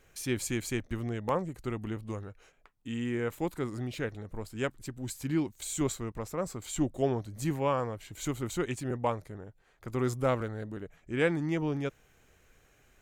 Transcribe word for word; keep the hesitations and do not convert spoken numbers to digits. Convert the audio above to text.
все-все-все пивные банки, которые были в доме. И фотка замечательная просто. Я, типа, устелил все свое пространство, всю комнату, диван вообще, все-все-все этими банками, которые сдавленные были. И реально не было ни...